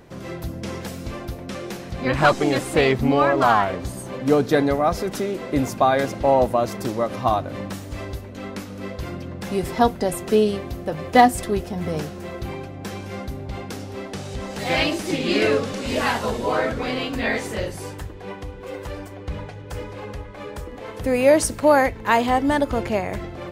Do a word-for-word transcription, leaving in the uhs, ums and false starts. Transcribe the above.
You're helping us save more lives. Your generosity inspires all of us to work harder. You've helped us be the best we can be. Thanks to you, we have award-winning nurses. Through your support, I have medical care.